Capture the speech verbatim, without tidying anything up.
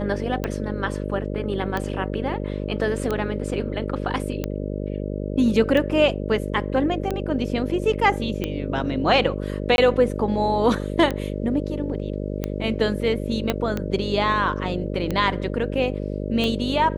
no soy la persona más fuerte ni la más rápida, entonces seguramente sería un blanco fácil. Y yo creo que, pues, actualmente en mi condición física, sí, sí, va, me muero. Pero, pues, como no me quiero morir, entonces sí me pondría a entrenar. Yo creo que me iría